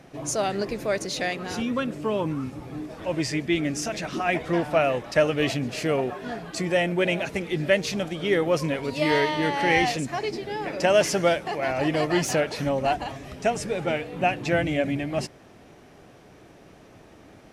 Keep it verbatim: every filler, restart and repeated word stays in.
So I'm looking forward to sharing that. So you went from obviously being in such a high-profile television show to then winning, I think, Invention of the Year, wasn't it, with yes. your, your creation? How did you know? Tell us about, well, you know, research and all that. Tell us a bit about that journey. I mean, it must